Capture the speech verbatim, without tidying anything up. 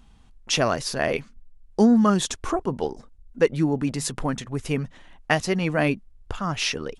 shall I say, almost probable that you will be disappointed with him, at any rate partially.